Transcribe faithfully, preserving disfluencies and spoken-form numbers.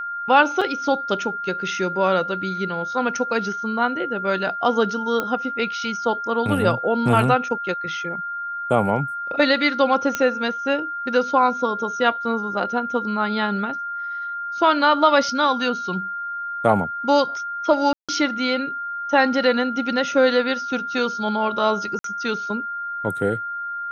Varsa isot da çok yakışıyor bu arada, bilgin olsun, ama çok acısından değil de böyle az acılı hafif ekşi isotlar Hı olur ya, hı. Hı hı. onlardan çok yakışıyor. Tamam. Öyle bir domates ezmesi, bir de soğan salatası yaptığınızda zaten tadından yenmez. Sonra lavaşını alıyorsun. Tamam. Bu t- tavuğu pişirdiğin tencerenin dibine şöyle bir sürtüyorsun. Onu orada azıcık ısıtıyorsun. Okey.